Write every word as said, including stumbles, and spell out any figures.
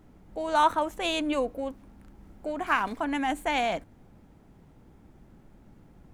กูรอเขาซีนอยู่กูกูถามคนในเมสเสจ